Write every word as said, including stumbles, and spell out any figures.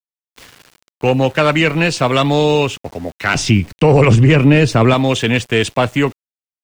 Como cada viernes hablamos, o como casi todos los viernes, hablamos en este espacio